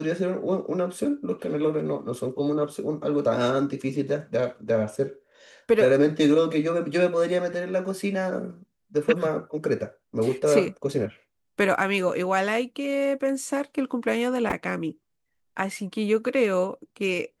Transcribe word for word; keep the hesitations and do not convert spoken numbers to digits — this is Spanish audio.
podría ser u- una opción. Los canelones no, no son como una opción, algo tan difícil de, de- de hacer. Pero Claramente creo que yo me, yo me podría meter en la cocina de forma concreta. Me gusta sí, cocinar. pero amigo, igual hay que pensar que el cumpleaños de la Cami. Así que yo creo que